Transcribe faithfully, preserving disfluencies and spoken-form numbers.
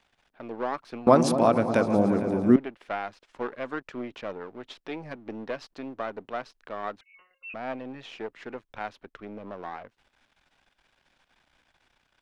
and the rocks in one spot at that moment were rooted fast forever to each other, which thing had been destined by the blessed gods. Man in his ship should have passed between them alive.